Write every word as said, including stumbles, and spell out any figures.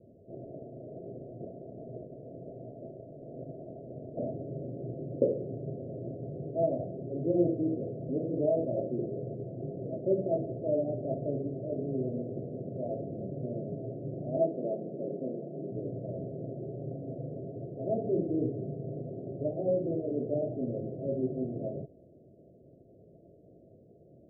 Again, people, this is all about people. I first like to start out by thanking everyone who subscribed to my channel. I also like to say thank you for your time. I have been busy, but I haven't been able to document everything that